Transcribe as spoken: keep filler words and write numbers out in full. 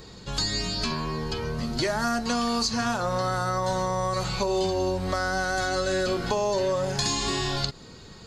And God knows how I wanna hold my little boy.